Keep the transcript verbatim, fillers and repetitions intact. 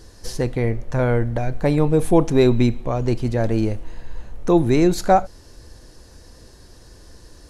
Second, third, कईयों में fourth wave भी देखी जा रही है। तो वेव्स का